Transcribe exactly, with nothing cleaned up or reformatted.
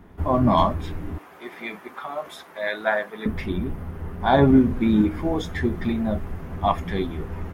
or not, if he becomes a liability, I will be forced to clean up after you.